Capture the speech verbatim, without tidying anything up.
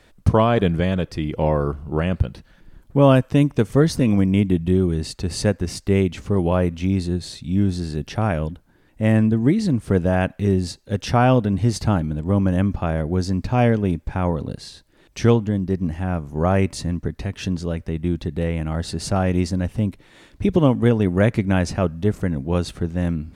pride and vanity are rampant. Well, I think the first thing we need to do is to set the stage for why Jesus uses a child. And the reason for that is a child in his time in the Roman Empire was entirely powerless. Children didn't have rights and protections like they do today in our societies, and I think people don't really recognize how different it was for them